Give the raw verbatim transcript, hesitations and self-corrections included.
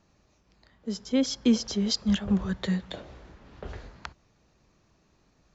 здесь и здесь не работает